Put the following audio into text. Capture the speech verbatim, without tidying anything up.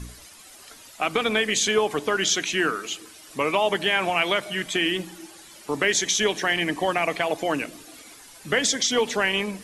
I've been a Navy SEAL for thirty-six years, but it all began when I left U T for basic SEAL training in Coronado, California. Basic SEAL training